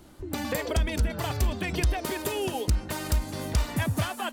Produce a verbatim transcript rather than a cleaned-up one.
Tem pra mim, tem pra tu, tem que ter pitu. É pra bater.